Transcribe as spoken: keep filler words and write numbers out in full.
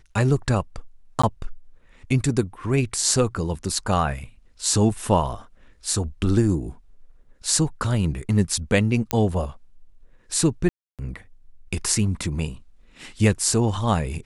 I looked up, up, into the great circle of the sky, so far, so blue, so kind in its bending over, so pitying, it seemed to me, yet so high